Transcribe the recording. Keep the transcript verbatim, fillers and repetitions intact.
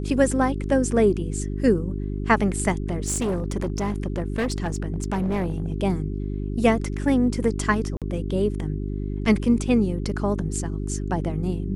She was like those ladies who, having set their seal to the death of their first husbands by marrying again, yet cling to the title they gave them, and continue to call themselves by their name.